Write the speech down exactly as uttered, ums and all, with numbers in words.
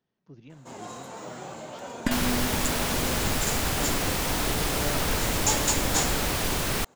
Podríem dir...